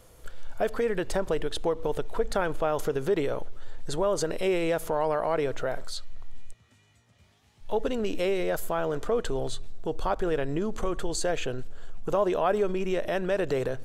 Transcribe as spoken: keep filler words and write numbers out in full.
I've created a template to export both a QuickTime file for the video, as well as an A A F for all our audio tracks. Opening the A A F file in Pro Tools will populate a new Pro Tools session with all the audio media and metadata